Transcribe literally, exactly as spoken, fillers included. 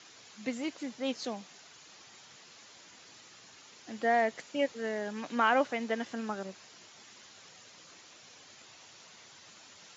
بزيت الزيتون ده كتير معروف عندنا في المغرب.